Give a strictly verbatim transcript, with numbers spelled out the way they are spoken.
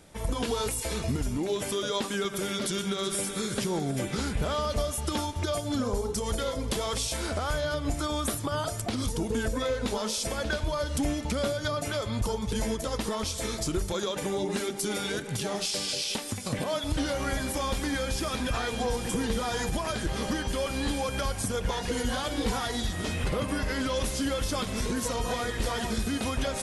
the west. Me know so you be a filthiness. Yo, now go stoop down low to them cash. I am too smart to be brainwashed by them Y two K and them computer crash. So the fire don't wait till it gash. On their information I won't rely. Why? We don't know that's the Babylon high. Every illustration is a white guy. Even just